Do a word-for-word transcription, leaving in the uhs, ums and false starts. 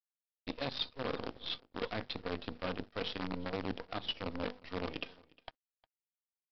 The S-foils were activated by depressing the molded astromech droid.